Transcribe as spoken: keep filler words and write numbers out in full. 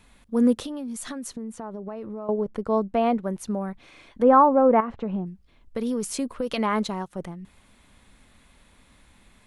When the king and his huntsmen saw the white roe with the gold band once more, they all rode after him, but he was too quick and agile for them.